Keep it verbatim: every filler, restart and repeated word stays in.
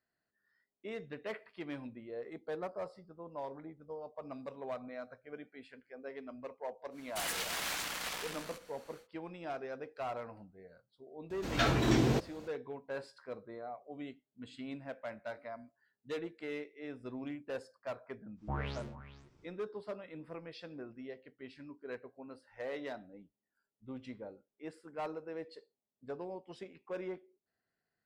ਇਹ ਡਿਟੈਕਟ ਕਿਵੇਂ ਹੁੰਦੀ ਹੈ? ਇਹ ਪਹਿਲਾਂ ਤਾਂ ਅਸੀਂ ਜਦੋਂ ਨਾਰਮਲੀ ਜਦੋਂ ਆਪਾਂ ਨੰਬਰ ਲਵਾਉਂਦੇ ਆ ਤਾਂ ਕਈ ਵਾਰੀ ਪੇਸ਼ੈਂਟ ਕਹਿੰਦਾ ਕਿ ਨੰਬਰ ਪ੍ਰੋਪਰ ਨਹੀਂ ਆ ਰਿਹਾ। ਉਹ ਨੰਬਰ ਪ੍ਰੋਪਰ ਕਿਉਂ ਨਹੀਂ ਆ ਰਿਹਾ ਦੇ ਕਾਰਨ ਹੁੰਦੇ ਆ। ਸੋ ਉਹਦੇ ਲਈ ਅਸੀਂ ਉਹਦੇ ਅੱਗੋਂ ਟੈਸਟ ਕਰਦੇ ਆ। ਉਹ ਵੀ ਇੱਕ ਮਸ਼ੀਨ ਹੈ ਪੈਂਟਾਕੈਮ, ਜਿਹੜੀ ਕਿ ਇਹ ਜ਼ਰੂਰੀ ਟੈਸਟ ਕਰਕੇ ਦਿੰਦੀ ਹੈ ਸਾਨੂੰ। ਇਹਦੇ ਤੋਂ ਸਾਨੂੰ ਇਨਫੋਰਮੇਸ਼ਨ ਮਿਲਦੀ ਹੈ ਕਿ ਪੇਸ਼ੈਂਟ ਨੂੰ ਕੈਰੇਟੋਕੋਨਸ ਹੈ ਜਾਂ ਨਹੀਂ। ਦੂਜੀ ਗੱਲ, ਇਸ ਗੱਲ ਦੇ ਵਿੱਚ ਜਦੋਂ ਤੁਸੀਂ ਇੱਕ ਵਾਰੀ